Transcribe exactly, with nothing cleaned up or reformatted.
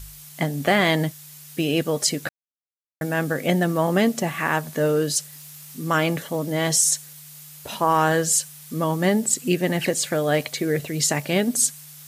and then be able to remember in the moment to have those mindfulness pause moments, even if it's for like two or three seconds,